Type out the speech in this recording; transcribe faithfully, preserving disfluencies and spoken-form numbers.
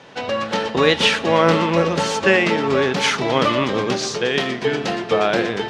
Which one will stay? Which one will say goodbye?